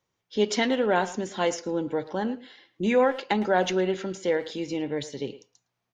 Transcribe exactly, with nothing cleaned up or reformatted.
He attended Erasmus High School in Brooklyn, New York and graduated from Syracuse University.